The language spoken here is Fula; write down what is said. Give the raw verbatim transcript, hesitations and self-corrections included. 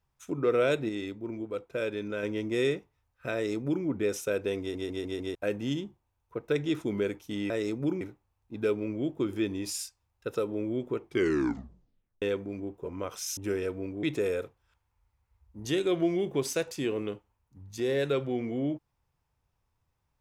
fuɗɗorade ɓurgu ɓattade nange nge ha e ɓurgu desade nge adi ko tagi fu merki ha e ɓurgu ɗiɗaɓu ngu ko Venus, tataɓu ngu ko Terre, jenayaɓu ngu ko Mars, joyaɓu ngu Jupiter, jeegaɓu ngu ko Saturne, jeeɗaɓu ngu